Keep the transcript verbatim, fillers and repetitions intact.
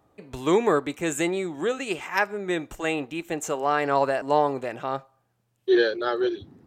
Bloomer, because then you really haven't been playing defensive line all that long then, huh? Yeah, not really.